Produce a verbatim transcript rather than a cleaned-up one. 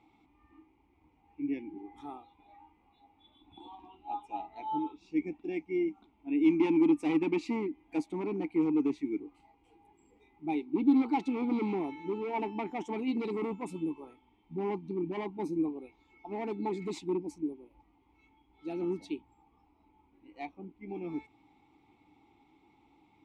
Indian গরু। হ্যাঁ। আচ্ছা, এখন সেক্ষেত্রে কি মানে ইন্ডিয়ান গরু চাহিদা বেশি কাস্টমারের নাকি হলো দেশি গরু? ভাই বিভিন্ন কাস্টমার বিভিন্ন মত, অনেকবার কাস্টমার ইন্ডিয়ান গরু পছন্দ করে, বলদ জীবন বলদ পছন্দ করে, আবার অনেক মানুষ দেশি গরু পছন্দ করে, যা যা রুচি। এখন কি মনে হচ্ছে